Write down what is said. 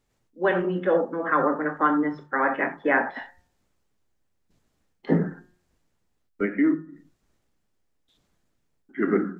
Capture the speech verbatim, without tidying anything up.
when we don't know how we're going to fund this project yet. Thank you. Jim.